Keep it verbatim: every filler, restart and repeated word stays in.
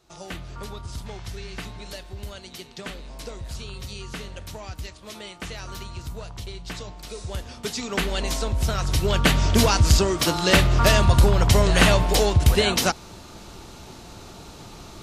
And what the smoke clears, you be left with one and you don't. Thirteen years in the projects, my mentality is what, kid? You talk a good one, but you don't want it. Sometimes I wonder, do I deserve to live? Or am I gonna burn to hell for all the things I